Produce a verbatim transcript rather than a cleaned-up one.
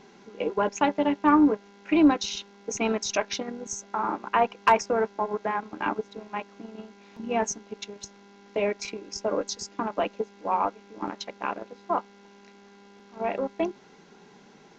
a website that I found with pretty much the same instructions. Um, I, I sort of followed them when I was doing my cleaning. And he has some pictures there too, so it's just kind of like his blog if you want to check that out as well. Alright, well, thank you.